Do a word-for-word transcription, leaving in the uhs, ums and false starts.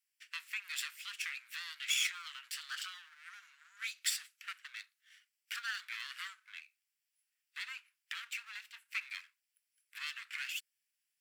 Her fingers are fluttering Werner's shawl until the whole room reeks of peppermint. Come on, girl, help me. Vinny, don't you lift a finger. Werner pressed